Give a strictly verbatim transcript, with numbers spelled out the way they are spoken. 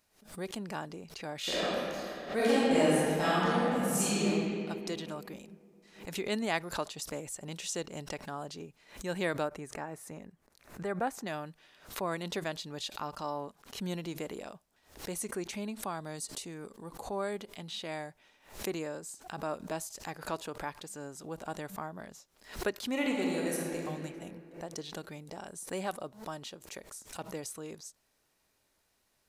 Rick and Gandhi to our show. Rick is the founder and C E O of Digital Green. If you're in the agriculture space and interested in technology, you'll hear about these guys soon. They're best known for an intervention which I'll call community video, basically training farmers to record and share videos about best agricultural practices with other farmers. But community video isn't the only thing that Digital Green does. They have a bunch of tricks up their sleeves.